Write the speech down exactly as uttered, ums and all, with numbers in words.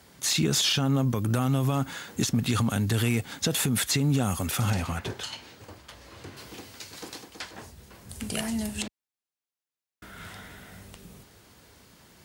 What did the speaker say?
Zirschana Bogdanova ist mit ihrem Andrei seit fünfzehn Jahren verheiratet.